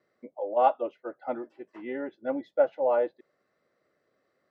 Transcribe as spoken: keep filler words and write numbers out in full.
a lot those first one hundred fifty years, and then we specialized